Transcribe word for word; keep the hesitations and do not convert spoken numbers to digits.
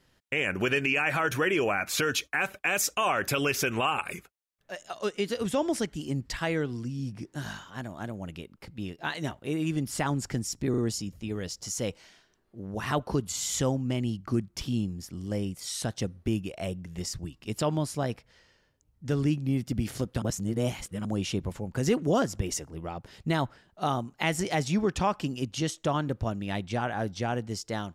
And within the iHeartRadio app, search F S R to listen live. Uh, it, it was almost like the entire league. Uh, I don't. I don't want to get. Be. I know it even sounds conspiracy theorist to say, how could so many good teams lay such a big egg this week? It's almost like the league needed to be flipped on in some way, shape, or form, because it was basically, Rob. Now, um, as as you were talking, it just dawned upon me. I jotted I jotted this down.